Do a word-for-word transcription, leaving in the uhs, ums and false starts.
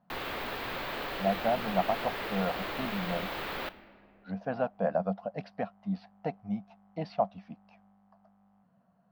Madame la rapporteure Gélinet, je fais appel à votre expertise technique et scientifique.